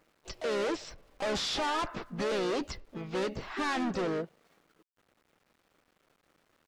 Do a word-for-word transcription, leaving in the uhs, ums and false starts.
is a sharp blade with handle.